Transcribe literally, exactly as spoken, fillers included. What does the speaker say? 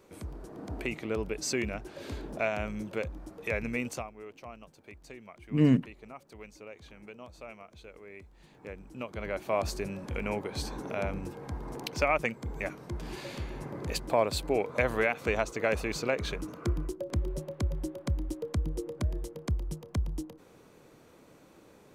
peak a little bit sooner. Um, but yeah, in the meantime, we were trying not to peak too much. We wanted mm. to peak enough to win selection, but not so much that we, yeah, not going to go fast in in August. Um, so I think, yeah, it's part of sport. Every athlete has to go through selection.